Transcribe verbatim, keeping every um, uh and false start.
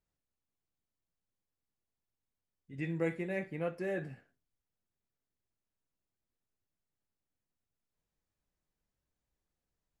You didn't break your neck. You're not dead.